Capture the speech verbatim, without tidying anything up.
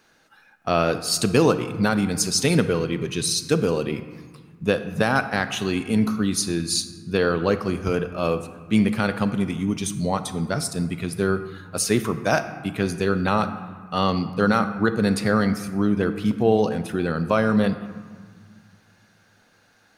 uh, stability, not even sustainability, but just stability, that that actually increases their likelihood of being the kind of company that you would just want to invest in, because they're a safer bet, because they're not um, they're not ripping and tearing through their people and through their environment.